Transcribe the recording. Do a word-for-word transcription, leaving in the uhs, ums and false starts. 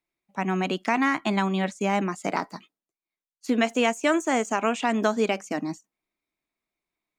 hispanoamericana en la Universidad de Macerata. Su investigación se desarrolla en dos direcciones.